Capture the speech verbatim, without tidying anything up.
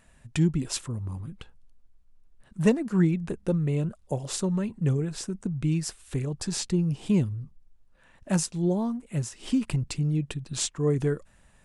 dubious for a moment, then agreed that the man also might notice that the bees failed to sting him as long as he continued to destroy their